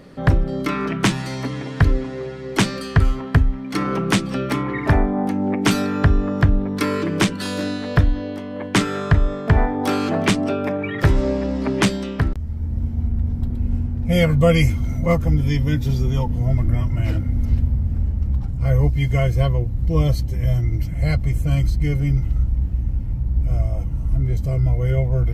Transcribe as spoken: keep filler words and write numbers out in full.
Hey everybody, welcome to the adventures of the Oklahoma Grunt Man. I hope you guys have a blessed and happy Thanksgiving. Uh, I'm just on my way over to